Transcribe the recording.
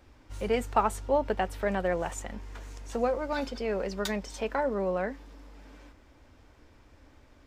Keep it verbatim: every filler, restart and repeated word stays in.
It is possible, but that's for another lesson. So what we're going to do is we're going to take our ruler